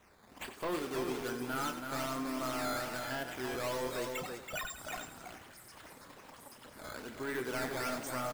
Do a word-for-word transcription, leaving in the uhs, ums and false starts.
Supposedly these are not from uh, the hatchery at all. They, uh, uh, the breeder that I got them from